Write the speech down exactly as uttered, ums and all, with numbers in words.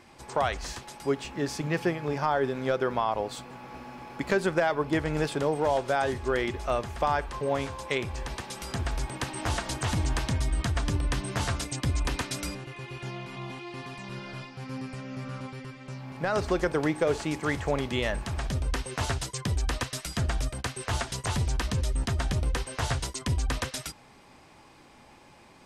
price, which is significantly higher than the other models. Because of that, we're giving this an overall value grade of five point eight. Now let's look at the Ricoh C three twenty D N.